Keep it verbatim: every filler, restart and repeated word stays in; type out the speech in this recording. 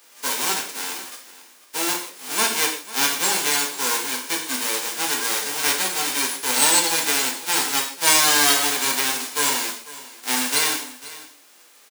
for a lot of time. Well, what if I'm going down for, you know, fifty rows, one hundred rows, and what I don't want to do is go all the way down and count how far I want to go down slowly, and then